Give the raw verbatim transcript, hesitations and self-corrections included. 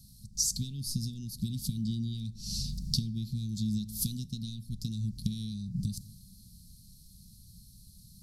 skvělou sezónu, skvělý fandění a chtěl bych vám říct, ať fanděte dál, choďte na hokej a bavte.